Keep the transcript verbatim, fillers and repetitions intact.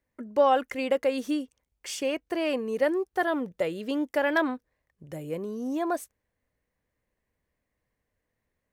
फ़ुट्बाल्क्रीडकैः क्षेत्रे निरन्तरं डैविङ्ग् करणं दयनीयम् अस्ति।